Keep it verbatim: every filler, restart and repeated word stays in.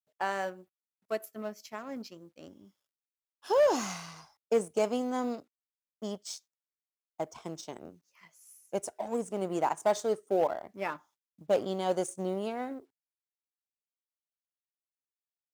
Um, what's the most challenging thing? Is giving them each attention. Yes. It's always going to be that, especially four. Yeah. But you know, this new year,